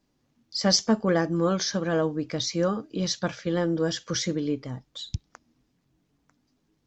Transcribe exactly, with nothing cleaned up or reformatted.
S'ha especulat molt sobre la ubicació i es perfilen dues possibilitats.